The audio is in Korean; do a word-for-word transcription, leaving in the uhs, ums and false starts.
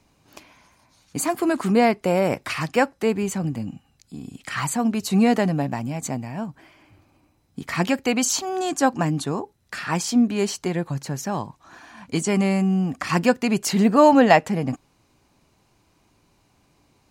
상품을 구매할 때 가격 대비 성능, 이 가성비 중요하다는 말 많이 하잖아요. 이 가격 대비 심리적 만족, 가심비의 시대를 거쳐서 이제는 가격 대비 즐거움을 나타내는